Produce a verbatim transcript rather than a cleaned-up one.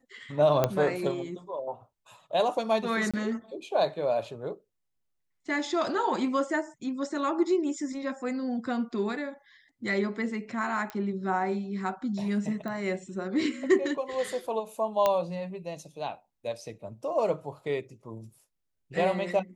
Não, foi, foi Mas muito bom. Ela foi mais foi, difícil que né? que o Shrek, eu acho, viu? Você achou? Não, e você, e você logo de início assim, já foi num cantora, e aí eu pensei, caraca, ele vai rapidinho acertar essa, sabe? É porque quando você falou famosa em evidência, eu falei, ah, deve ser cantora, porque, tipo, geralmente ela É.